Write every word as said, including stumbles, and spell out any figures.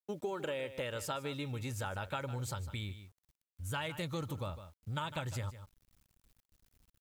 तूं कोण रे टॅरसावेलीं म्हजीं झाडां काड म्हूण सांगपी? जाय तें कर तुका, ना काडचें हांव.